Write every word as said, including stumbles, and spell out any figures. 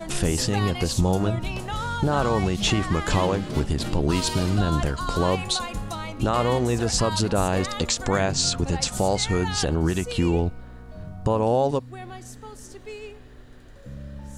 facing at this moment. Not only Chief McCulloch with his policemen and their clubs, not only the subsidized Express with its falsehoods and ridicule, but all the